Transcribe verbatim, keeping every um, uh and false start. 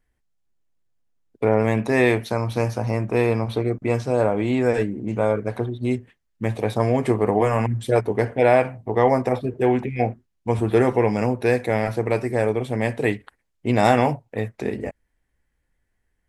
Realmente, o sea, no sé, esa gente no sé qué piensa de la vida y, y la verdad es que eso sí me estresa mucho, pero bueno, no, o sea, toca esperar, toca aguantarse este último consultorio, por lo menos ustedes que van a hacer práctica del otro semestre y, y nada, ¿no? Este, ya